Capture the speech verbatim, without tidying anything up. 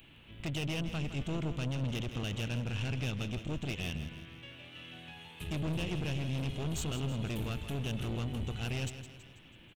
Kejadian pahit itu rupanya menjadi pelajaran berharga bagi Putri Anne. Ibunda Ibrahim ini pun selalu memberi waktu dan ruang untuk Aryas